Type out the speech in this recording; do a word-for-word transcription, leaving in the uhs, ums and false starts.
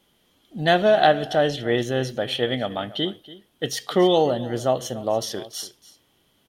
Never advertise razors by shaving a monkey. It's cruel and results in lawsuits.